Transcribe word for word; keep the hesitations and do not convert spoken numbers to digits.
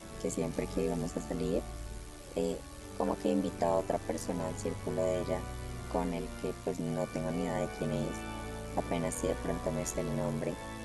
que siempre que íbamos a salir, eh, como que invita a otra persona al círculo de ella, con el que pues no tengo ni idea de quién es, apenas si de pronto me sé el nombre.